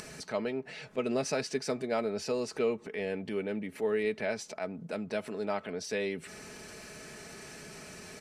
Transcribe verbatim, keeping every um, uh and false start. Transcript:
is coming, but unless I stick something on an oscilloscope and do an M D Fourier test, I'm I'm definitely not going to save